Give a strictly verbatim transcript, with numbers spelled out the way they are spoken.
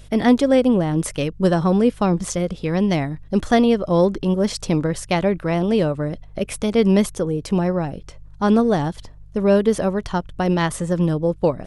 An undulating landscape with a homely farmstead here and there, and plenty of old English timber scattered grandly over it, extended mistily to my right. On the left, the road is overtopped by masses of noble forest.